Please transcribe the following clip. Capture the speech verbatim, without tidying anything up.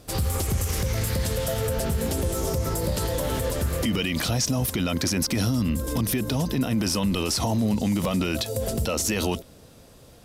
Über den Kreislauf gelangt es ins Gehirn und wird dort in ein besonderes Hormon umgewandelt, das Serotonin.